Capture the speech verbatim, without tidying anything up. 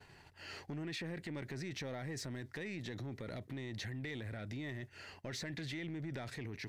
उन्होंने शहर के मरकजी चौराहे समेत कई जगहों पर अपने झंडे लहरा दिए हैं और सेंट्रल जेल में भी दाखिल हो चुके